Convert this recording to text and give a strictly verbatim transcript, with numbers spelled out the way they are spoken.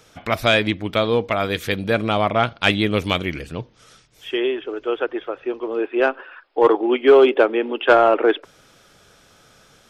plaza de diputado para defender Navarra allí en los Madriles, ¿no? Sí, sobre todo satisfacción, como decía, orgullo y también mucha responsabilidad